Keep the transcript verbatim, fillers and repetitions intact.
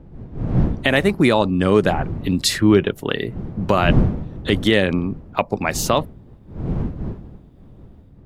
And I think we all know that intuitively. But again, I'll put myself